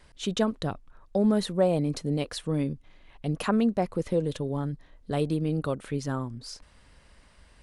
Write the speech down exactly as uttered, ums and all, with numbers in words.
She jumped up, almost ran into the next room, and coming back with her little one, laid him in Godfrey's arms.